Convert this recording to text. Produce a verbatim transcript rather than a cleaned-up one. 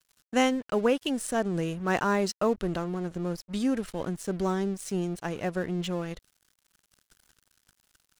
Then, awaking suddenly, my eyes opened on one of the most beautiful and sublime scenes I ever enjoyed.